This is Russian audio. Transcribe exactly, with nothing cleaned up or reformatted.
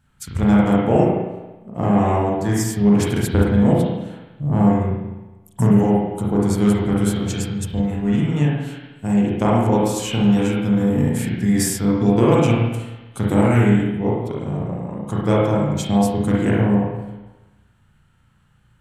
цепляет пол, а вот здесь всего лишь тридцать пять минут. У него какой-то звездный продюсер, честно не вспомню его имени, и там вот совершенно неожиданные фиты с Blood Orange, который вот когда-то начинал свою карьеру